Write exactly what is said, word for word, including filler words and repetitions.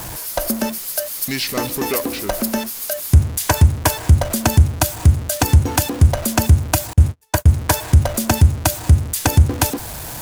Nishlan Production.